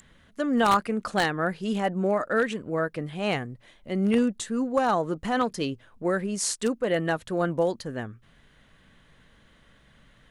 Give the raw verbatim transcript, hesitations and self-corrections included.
Them knock and clamor, he had more urgent work in hand, and knew too well the penalty were he stupid enough to unbolt to them.